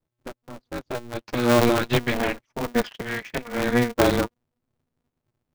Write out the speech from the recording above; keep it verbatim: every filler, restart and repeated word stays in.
The process and methodology behind food distribution vary by location.